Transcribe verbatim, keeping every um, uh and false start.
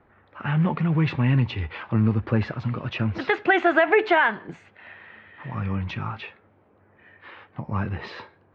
I'm not going to waste my energy on another place that hasn't got a chance. But this place has every chance. While you're in charge. Not like this.